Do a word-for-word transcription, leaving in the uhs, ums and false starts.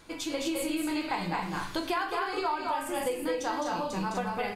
अच्छी लगी इसलिए मैंने पहना। तो क्या क्या मेरी और ड्रेसेस देखना चाहोगे जहाँ पर